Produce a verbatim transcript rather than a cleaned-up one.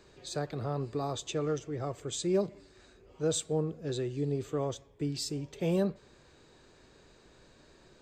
second-hand blast chillers we have for sale. This one is a Unifrost B C ten.